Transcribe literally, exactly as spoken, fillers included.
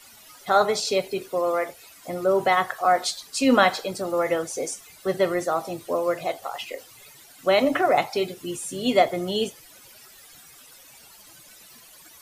Pelvis shifted forward and low back arched too much into lordosis with the resulting forward head posture. When corrected, we see that the knees